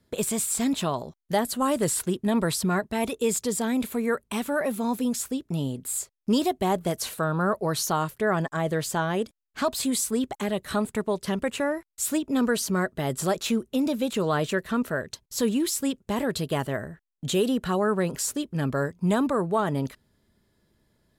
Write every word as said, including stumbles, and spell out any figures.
is essential. That's why the Sleep Number Smart Bed is designed for your ever-evolving sleep needs. Need a bed that's firmer or softer on either side? Helps you sleep at a comfortable temperature? Sleep Number Smart Beds let you individualize your comfort, so you sleep better together. J D Power ranks Sleep Number number one in